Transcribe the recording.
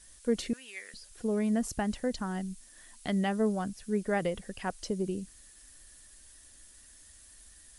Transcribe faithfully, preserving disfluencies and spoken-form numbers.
For two years, Florina spent her time and never once regretted her captivity.